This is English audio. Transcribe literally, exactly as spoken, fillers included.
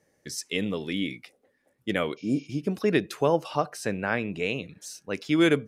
in the league. You know, he, he completed twelve hucks in nine games. Like he would have